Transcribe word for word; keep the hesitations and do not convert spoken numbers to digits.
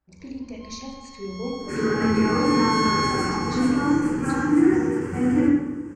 Mitglied der Geschäftsführung.